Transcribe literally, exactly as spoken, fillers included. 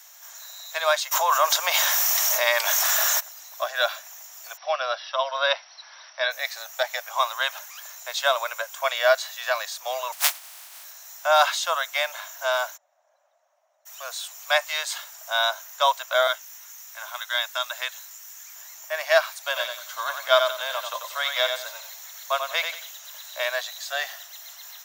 Anyway, she caught it onto me, and I hit her in the point of the shoulder there, and it exited back out behind the rib, and she only went about twenty yards. She's only a small little. Uh, shot her again uh, with Matthews, uh, gold tip arrow, and a hundred grain thunderhead. Anyhow, it's been a terrific afternoon. I've shot three goats and one pig, and as you can see,